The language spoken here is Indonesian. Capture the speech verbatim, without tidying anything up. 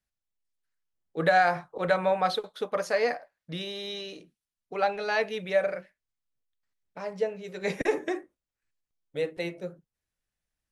Udah udah mau masuk super saya, diulang lagi biar panjang gitu, bete itu.